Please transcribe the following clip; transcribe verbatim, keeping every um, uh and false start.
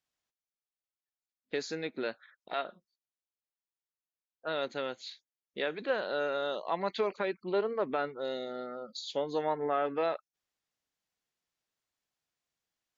Kesinlikle. Ha, evet, evet. Ya bir de e, amatör kayıtların da ben e, son zamanlarda